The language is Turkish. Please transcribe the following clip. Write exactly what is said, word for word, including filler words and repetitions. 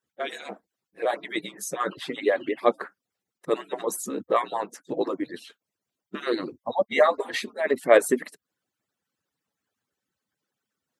Yani herhangi bir insan şey yani bir hak tanımlaması daha mantıklı olabilir. Hımm. Ama bir yandan şimdi hani felsefik